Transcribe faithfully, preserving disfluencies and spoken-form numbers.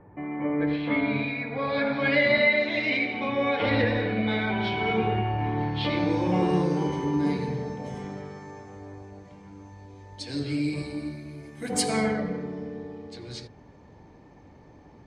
But she would wait for him, I'm true. She would remain till he returned to his